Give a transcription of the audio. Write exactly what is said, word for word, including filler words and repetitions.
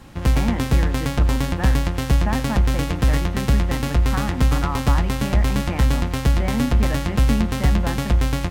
and irresistible dessert. Start by saving thirty-three percent with Prime on all body care and candles. Then get a fifteen stem bunch of